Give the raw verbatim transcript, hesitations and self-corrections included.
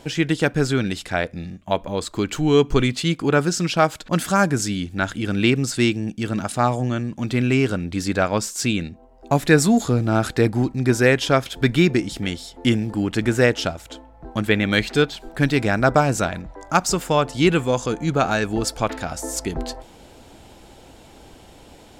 unterschiedlicher Persönlichkeiten, ob aus Kultur, Politik oder Wissenschaft, und frage sie nach ihren Lebenswegen, ihren Erfahrungen und den Lehren, die sie daraus ziehen. Auf der Suche nach der guten Gesellschaft begebe ich mich in gute Gesellschaft. Und wenn ihr möchtet, könnt ihr gern dabei sein. Ab sofort jede Woche überall, wo es Podcasts gibt.